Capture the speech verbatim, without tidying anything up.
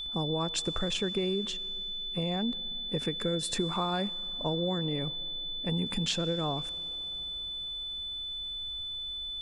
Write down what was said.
I'll watch the pressure gauge, and if it goes too high, I'll warn you, and you can shut it off.